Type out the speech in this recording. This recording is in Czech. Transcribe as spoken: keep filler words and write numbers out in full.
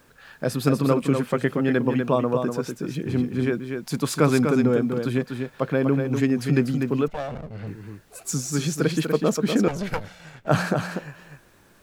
Já jsem se já na tom naučil, že fakt jako mě nebaví plánovat ty cesty, že, že, že, že, že si to zkazím ten dojem, protože pak najednou může něco nevít podle plánu, což je strašně špatná zkušenost.